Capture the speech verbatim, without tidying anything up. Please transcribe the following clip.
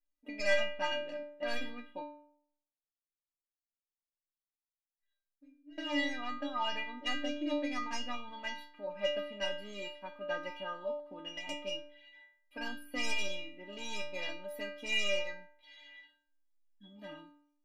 Engraçada. Eu acho muito fofo. É, eu adoro. Eu até queria pegar mais aluno, mas, pô, reta final de faculdade é aquela loucura, né? Aí tem francês, liga, não sei o quê. Não dá.